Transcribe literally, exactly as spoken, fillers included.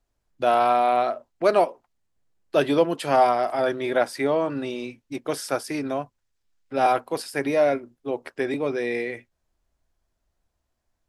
Da, bueno, ayudó mucho a, a la inmigración y, y cosas así, ¿no? La cosa sería lo que te digo de,